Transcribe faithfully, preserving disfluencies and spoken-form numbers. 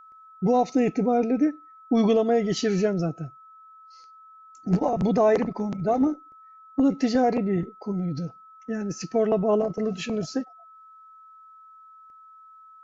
Bu hafta itibariyle de uygulamaya geçireceğim zaten. Bu, bu da ayrı bir konuydu ama bu da ticari bir konuydu. Yani sporla bağlantılı düşünürsek